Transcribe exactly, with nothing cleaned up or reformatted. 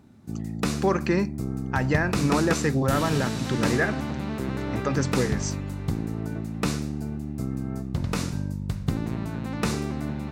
porque allá no le aseguraban la titularidad. Entonces pues